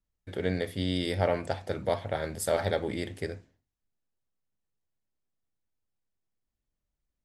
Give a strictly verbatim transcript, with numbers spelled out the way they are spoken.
بتقول ان في هرم تحت البحر عند سواحل ابو قير كده.